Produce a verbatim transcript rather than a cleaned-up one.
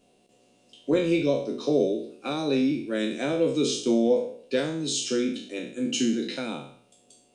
When he got the call, Ali ran out of the store, down the street and into the car.